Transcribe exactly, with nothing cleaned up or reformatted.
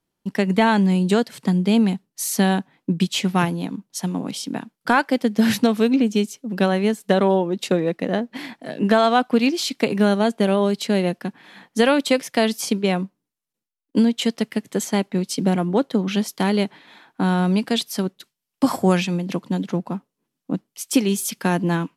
и когда оно идет в тандеме с бичеванием самого себя. Как это должно выглядеть в голове здорового человека? Да? Голова курильщика и голова здорового человека. Здоровый человек скажет себе: ну, что-то как-то сапи у тебя работы уже стали, мне кажется, вот похожими друг на друга. Вот стилистика одна,